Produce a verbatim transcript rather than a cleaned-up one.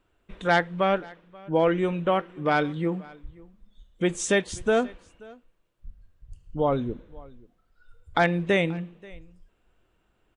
track bar volume dot value, which sets the volume, and then